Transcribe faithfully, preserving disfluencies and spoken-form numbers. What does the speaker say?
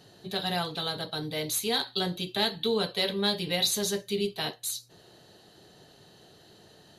integral de la dependència, l'entitat duu a terme diverses activitats.